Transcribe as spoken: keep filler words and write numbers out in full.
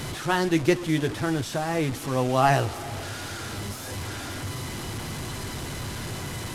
trying to get you to turn aside for a while.